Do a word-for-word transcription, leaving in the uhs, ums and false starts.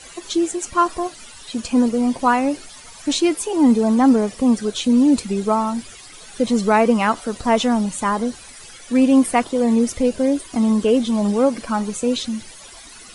"Of Jesus, Papa?" she timidly inquired, for she had seen him do a number of things which she knew to be wrong, such as riding out for pleasure on the Sabbath, reading secular newspapers, and engaging in worldly conversation.